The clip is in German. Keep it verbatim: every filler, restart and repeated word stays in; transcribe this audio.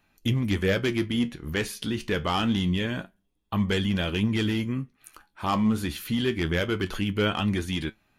Im Gewerbegebiet westlich der Bahnlinie, am Berliner Ring gelegen, haben sich viele Gewerbebetriebe angesiedelt.